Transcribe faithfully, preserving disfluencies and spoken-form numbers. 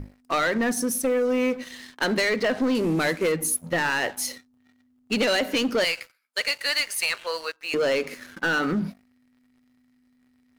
are necessarily. Um, there are definitely markets that, you know, I think like like a good example would be like um,